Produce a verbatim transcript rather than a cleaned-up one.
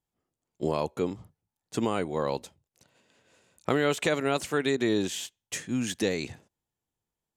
Welcome to my world. I'm your host, Kevin Rutherford. It is Tuesday,